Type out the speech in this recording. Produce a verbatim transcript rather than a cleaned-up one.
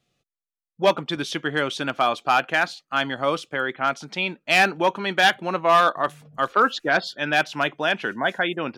Welcome to the Superhero Cinephiles podcast. I'm your host, Perry Constantine, and welcoming back one of our, our our first guests, and that's Mike Blanchard. Mike, how you doing